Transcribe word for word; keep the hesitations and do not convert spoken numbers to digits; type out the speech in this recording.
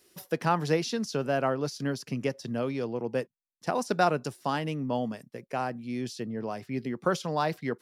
the conversation so that our listeners can get to know you a little bit, tell us about a defining moment that God used in your life, either your personal life or your